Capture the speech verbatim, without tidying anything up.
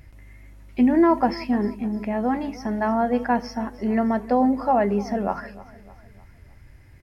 En una ocasión en que Adonis andaba de caza, lo mató un jabalí salvaje.